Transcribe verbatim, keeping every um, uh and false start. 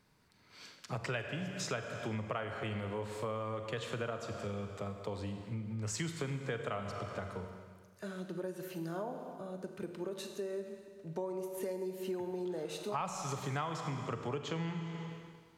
атлети, след като направиха име в Кетч Федерацията, този насилствен театрален спектакъл? Добре, за финал да препоръчате бойни сцени, филми, нещо. Аз за финал искам да препоръчам